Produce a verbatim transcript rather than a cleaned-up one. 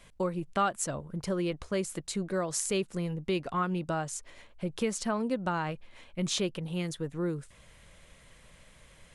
Or he thought so, until he had placed the two girls safely in the big omnibus, had kissed Helen goodbye, and shaken hands with Ruth.